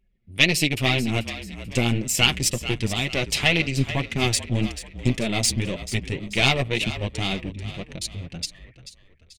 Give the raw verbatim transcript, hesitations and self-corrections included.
Wenn es dir gefallen hat, dann sag es doch bitte weiter, teile diesen Podcast und hinterlass mir doch bitte, egal auf welchem Portal du diesen Podcast gehört hast,